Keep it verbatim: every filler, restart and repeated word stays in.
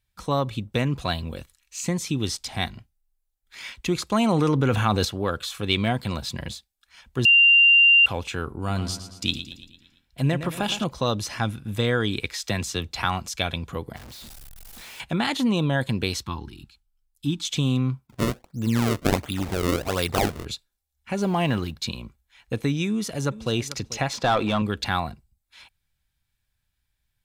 club he'd been playing with since he was ten. To explain a little bit of how this works for the American listeners, Brazilian culture runs deep, and their professional clubs have very extensive talent scouting programs. Imagine the American Baseball League. Each team, the New York Yankees or L A Dodgers, has a minor league team that they use as a place to test out younger talent.